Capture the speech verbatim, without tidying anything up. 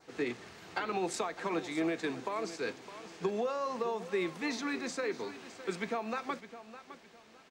The Animal Psychology Unit in Barnstead. The world of the visually disabled has become that much...